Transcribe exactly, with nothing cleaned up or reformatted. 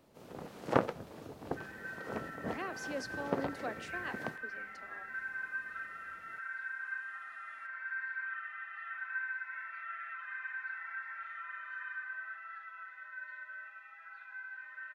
Perhaps he has fallen into our trap, presumed Tom.